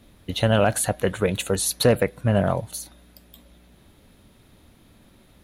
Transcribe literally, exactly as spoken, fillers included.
The general accepted range for specific minerals.